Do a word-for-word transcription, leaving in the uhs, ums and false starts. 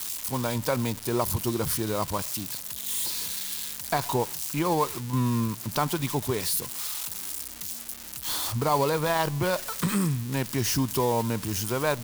fondamentalmente la fotografia della partita. Ecco, io mh, intanto dico questo: bravo Leverb, mi è piaciuto mi è piaciuto Leverb,